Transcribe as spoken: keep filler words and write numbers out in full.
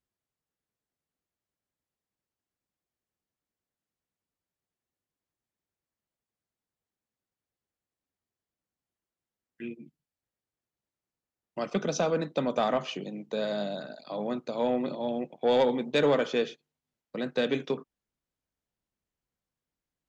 ما الفكرة صعبة ان انت ما تعرفش انت، او انت هو هو هو متدار ورا شاشة، ولا انت قابلته؟